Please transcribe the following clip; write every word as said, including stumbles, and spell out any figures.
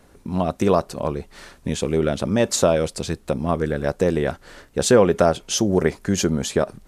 maatilat oli, niissä oli yleensä metsää, josta sitten maanviljelijät eli. Ja se oli tämä suuri kysymys ja